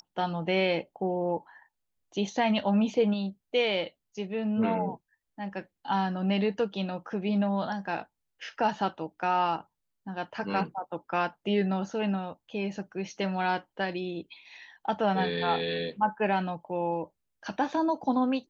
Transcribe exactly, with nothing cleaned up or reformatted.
たので、こう、実際にお店に行って、自分うん。の、なんか、あの、寝る時の首の、なんか、深さとか、なんかうん。高さとかっていうのを、そういうのを計測してもらったり、あとはなんか、えー、枕のこう、硬さの好み